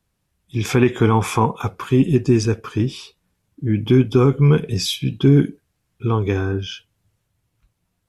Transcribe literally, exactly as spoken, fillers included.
Il fallait que l'enfant apprît et désapprît, eût deux dogmes et sût deux langages.